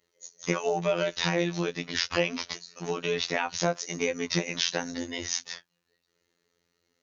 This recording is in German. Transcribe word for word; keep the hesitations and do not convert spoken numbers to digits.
Der obere Teil wurde gesprengt, wodurch der Absatz in der Mitte entstanden ist.